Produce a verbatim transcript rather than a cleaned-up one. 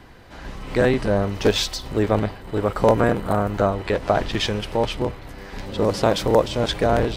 guide, um, just leave a, leave a comment and I'll get back to you as soon as possible. So thanks for watching us, guys.